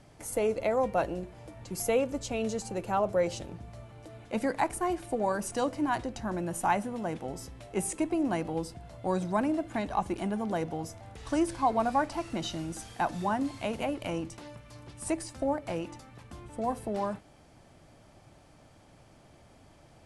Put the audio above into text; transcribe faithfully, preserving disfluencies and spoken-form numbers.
Save Arrow button to save the changes to the calibration. If your X I four still cannot determine the size of the labels, is skipping labels, or is running the print off the end of the labels, please call one of our technicians at one eight eight eight, six four eight, four four